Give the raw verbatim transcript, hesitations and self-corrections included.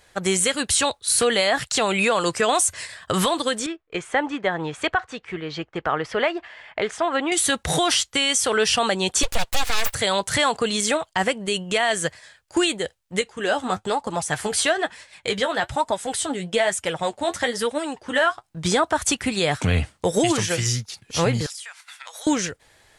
des éruptions solaires qui ont lieu en l'occurrence vendredi et samedi dernier. Ces particules éjectées par le soleil, elles sont venues se projeter sur le champ magnétique terrestre et entrer en collision avec des gaz. Quid des couleurs maintenant, comment ça fonctionne? Eh bien, on apprend qu'en fonction du gaz qu'elles rencontrent, elles auront une couleur bien particulière. Oui. Rouge. Physique, chimie. Oui, bien sûr. Rouge.